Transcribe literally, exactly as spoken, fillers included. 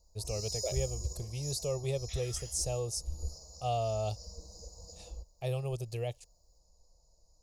store, but like right. we have a convenience store. We have a place that sells. Uh, I don't know what the direct